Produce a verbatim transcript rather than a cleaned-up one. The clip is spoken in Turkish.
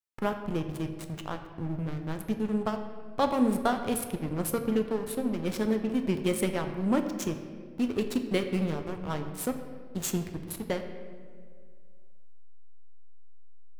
Bırak bile bile düşünce artık uygun vermez bir durumda. Babanız da eski bir NASA pilotu olsun ve yaşanabilir bir gezegen bulmak için bir ekiple dünyadan ayrılsın. İşin kötüsü de